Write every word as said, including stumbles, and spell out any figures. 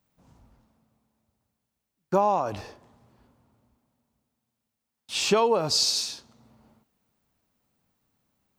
God, show us